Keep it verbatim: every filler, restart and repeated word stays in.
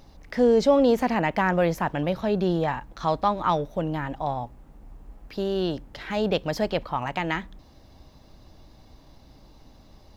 คือช่วงนี้สถานการณ์บริษัทมันไม่ค่อยดีอ่ะเขาต้องเอาคนงานออกพี่ให้เด็กมาช่วยเก็บของแล้วกันนะ